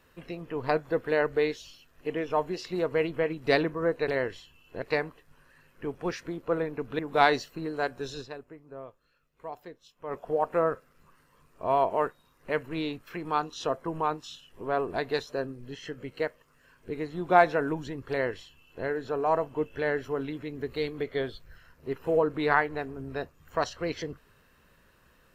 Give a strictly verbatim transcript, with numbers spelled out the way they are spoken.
Anything to help the player base. It is obviously a very, very deliberate attempt to push people into blink. You guys feel that this is helping the profits per quarter uh, or every three months or two months. Well, I guess then this should be kept, because you guys are losing players. There is a lot of good players who are leaving the game because they fall behind and the frustration